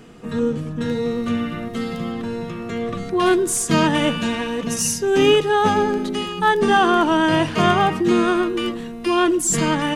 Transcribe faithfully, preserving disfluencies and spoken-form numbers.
The flow. Once I had a sweetheart, and now I have none. Once I